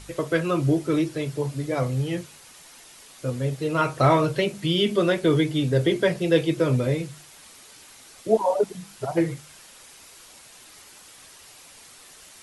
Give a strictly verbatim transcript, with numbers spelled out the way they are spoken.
para Pernambuco ali, tem Porto de Galinha. Também tem Natal, né? Tem Pipa, né? Que eu vi que é bem pertinho daqui também. Uma hora de viagem.